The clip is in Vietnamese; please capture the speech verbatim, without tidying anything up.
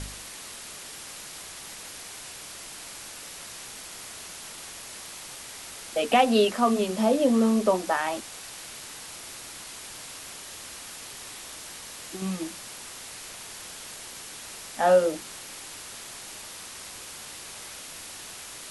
Thì cái gì không nhìn thấy nhưng luôn tồn tại? Ừ. Ừ.